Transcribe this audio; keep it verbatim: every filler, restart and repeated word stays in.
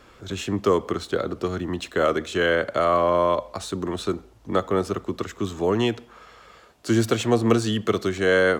řeším to prostě a do toho rýmíčka, takže uh, asi budu muset na konec roku trošku zvolnit, což je strašně moc mrzí, protože